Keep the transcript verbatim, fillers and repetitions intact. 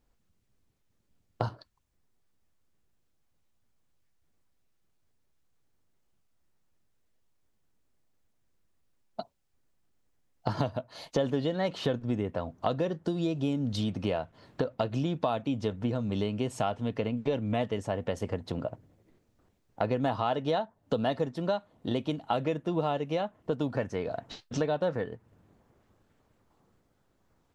चल तुझे ना एक शर्त भी देता हूँ, अगर तू ये गेम जीत गया तो अगली पार्टी जब भी हम मिलेंगे साथ में करेंगे और मैं तेरे सारे पैसे खर्चूंगा। अगर मैं हार गया तो मैं खर्चूंगा, लेकिन अगर तू हार गया तो तू खर्चेगा। शर्त लगाता है फिर।